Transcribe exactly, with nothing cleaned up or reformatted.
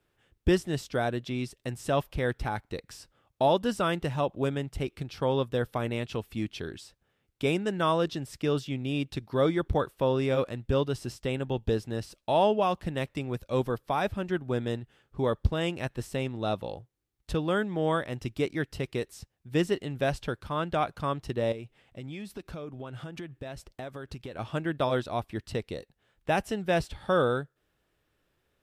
business strategies, and self-care tactics, all designed to help women take control of their financial futures. Gain the knowledge and skills you need to grow your portfolio and build a sustainable business, all while connecting with over five hundred women who are playing at the same level. To learn more and to get your tickets, visit invest her con dot com today and use the code one hundred best ever to get one hundred dollars off your ticket. That's InvestHer,